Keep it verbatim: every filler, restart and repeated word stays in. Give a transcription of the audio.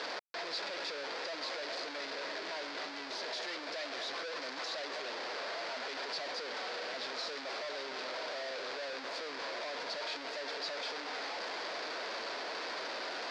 This picture demonstrates to me that how you can use extremely dangerous equipment safely and be protected. As you can see, my colleague uh, is wearing full eye protection and face protection.